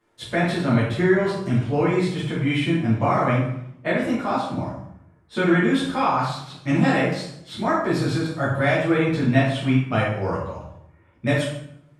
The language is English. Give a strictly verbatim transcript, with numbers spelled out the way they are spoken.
Expenses on materials, employees, distribution, and borrowing, everything costs more. So to reduce costs and headaches, smart businesses are graduating to NetSuite by Oracle. NetSuite